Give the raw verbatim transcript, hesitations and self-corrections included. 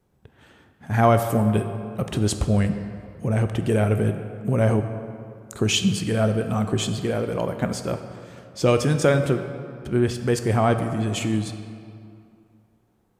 how I've formed it up to this point, what I hope to get out of it, what I hope Christians to get out of it, non-Christians to get out of it, all that kind of stuff. So it's an insight into basically how I view these issues.